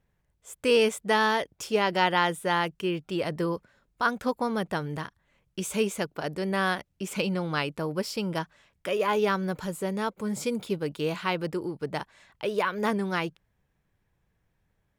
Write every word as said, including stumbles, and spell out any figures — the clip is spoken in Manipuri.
ꯁ꯭ꯇꯦꯖꯗ ꯊ꯭ꯌꯥꯒꯔꯥꯖꯥ ꯀ꯭ꯔꯤꯇꯤ ꯑꯗꯨ ꯄꯥꯡꯊꯣꯛꯄ ꯃꯇꯝꯗ ꯏꯁꯩ ꯁꯛꯄ ꯑꯗꯨꯅ ꯏꯁꯩ ꯅꯣꯡꯃꯥꯏ ꯇꯧꯕꯁꯤꯡꯒ ꯀꯌꯥ ꯌꯥꯝꯅ ꯐꯖꯅ ꯄꯨꯟꯁꯤꯟꯈꯤꯕꯒꯦ ꯍꯥꯏꯕꯗꯨ ꯎꯕꯗ ꯑꯩ ꯌꯥꯝꯅ ꯅꯨꯡꯉꯥꯏꯈꯤ꯫